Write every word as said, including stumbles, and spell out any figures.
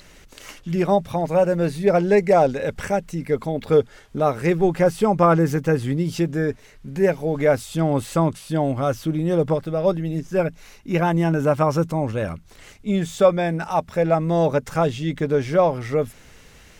L'Iran prendra des mesures légales et pratiques contre la révocation par les États-Unis des dérogations aux sanctions, a souligné le porte-parole du ministère iranien des Affaires étrangères. Une semaine après la mort tragique de Georges